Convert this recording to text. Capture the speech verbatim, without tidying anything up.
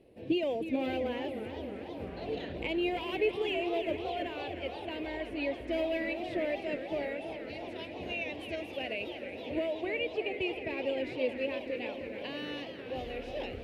heels, more or less. And you're obviously able to pull it off. It's summer, so you're still wearing shorts, of course. I'm still sweating. Well, where did you get these fabulous shoes? We have to know. Uh, well, they're shoes.